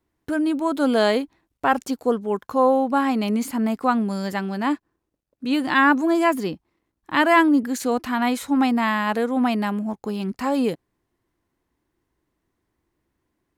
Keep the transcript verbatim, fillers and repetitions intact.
फोरनि बदलै पार्टिकल ब'र्डखौ बाहायनायनि साननायखौ आं मोजां मोना। बेयो आबुङै गाज्रि आरो आंनि गोसोआव थानाय समायना आरो रमायना महरखौ हेंथा होयो!